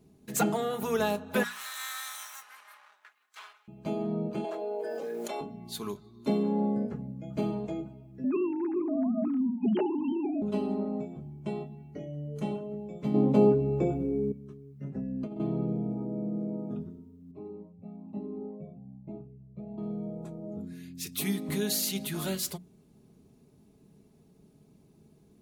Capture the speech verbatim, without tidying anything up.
Ça en vaut la peine. Solo. Sais-tu que si tu restes en...